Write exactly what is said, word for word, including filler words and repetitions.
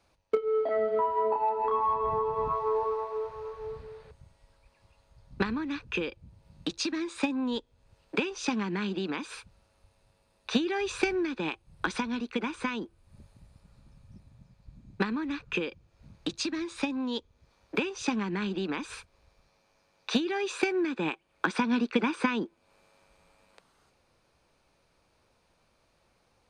まもなくいちばん線に電車が参ります。黄色い線までお下がりください。まもなくいちばん線に電車が参ります。黄色い線までお下がりください。